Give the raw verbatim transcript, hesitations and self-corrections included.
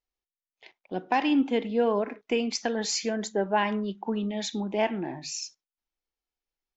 La part interior té instal·lacions de bany i cuines modernes.